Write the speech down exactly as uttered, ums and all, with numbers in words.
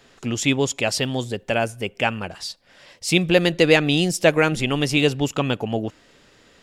exclusivos que hacemos detrás de cámaras. Simplemente ve a mi Instagram, si no me sigues, búscame como